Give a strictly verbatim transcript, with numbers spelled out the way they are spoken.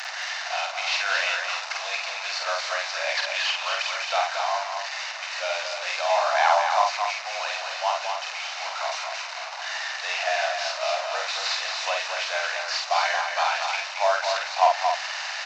uh, be sure and hit the link and visit our friends at expedition roasters dot com because they are our coffee people and we want them to be your coffee people. They have uh, roasts and flavors that are inspired by theme parks and pop